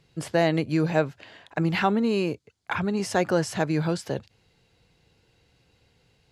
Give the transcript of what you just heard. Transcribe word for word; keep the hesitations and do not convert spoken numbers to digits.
Since then, you have, I mean, how many how many cyclists have you hosted?